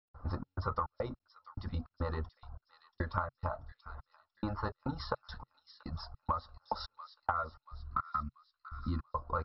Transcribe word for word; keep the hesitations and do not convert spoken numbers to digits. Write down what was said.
It means that the right to be committed to your time ahead. It means that any subsequent kids must also have, um, you know, like